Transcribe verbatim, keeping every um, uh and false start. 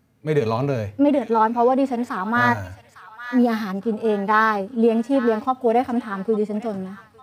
ไม่เดือดร้อนเลยไม่เดือดร้อนเพราะว่าดิฉันสามารถมีอาหารกินเองได้เลี้ยงชีพเลี้ยงครอบครัวได้คำถามคือดิฉันจนนะ